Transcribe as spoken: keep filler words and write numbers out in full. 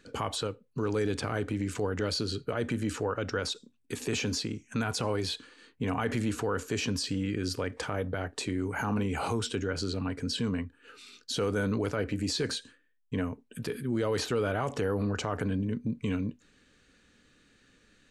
pops up related to I P v four addresses, I P v four address efficiency. And that's always, you know, I P v four efficiency is like tied back to how many host addresses am I consuming? So then with I P v six, you know, we always throw that out there when we're talking to, new, you know,